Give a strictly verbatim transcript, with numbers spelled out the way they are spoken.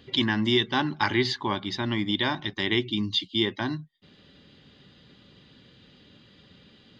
Eraikin handietan harrizkoak izan ohi dira eta eraikin txikietan